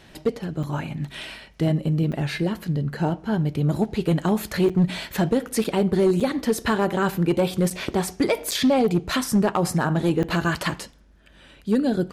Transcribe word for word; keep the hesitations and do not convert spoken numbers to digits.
bitter bereuen, denn in dem erschlaffenden Körper mit dem ruppigen Auftreten verbirgt sich ein brillantes Paragraphengedächtnis, das blitzschnell die passende Ausnahmeregel parat hat. Jüngere